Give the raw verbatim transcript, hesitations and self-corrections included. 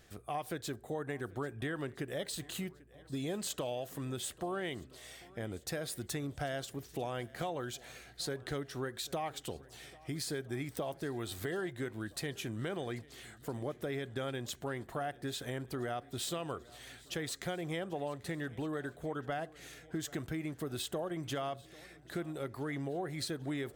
Offensive coordinator Brent Dearman could execute the install from the spring, and the test the team passed with flying colors, said Coach Rick Stockstill. He said that he thought there was very good retention mentally from what they had done in spring practice and throughout the summer. Chase Cunningham, the long-tenured Blue Raider quarterback who's competing for the starting job, couldn't agree more. He said, "We have